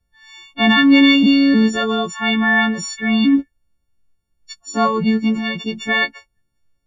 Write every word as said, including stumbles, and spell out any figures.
And I'm gonna use a little timer on the screen so you can kind of keep track.